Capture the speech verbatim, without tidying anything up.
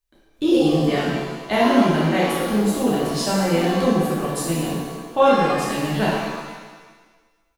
I Indien, även om den lägsta domstolen tillkännager en dom för brottslingen, har brottslingen rätt